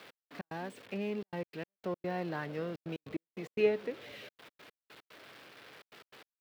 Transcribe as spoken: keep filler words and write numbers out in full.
en la declaratoria del año dos mil diecisiete.